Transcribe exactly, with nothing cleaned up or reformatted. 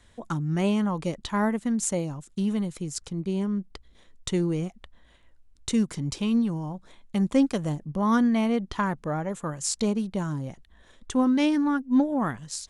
A man will get tired of himself, even if he's condemned to it, to continual, and think of that blonde-netted typewriter for a steady diet. To a man like Morris,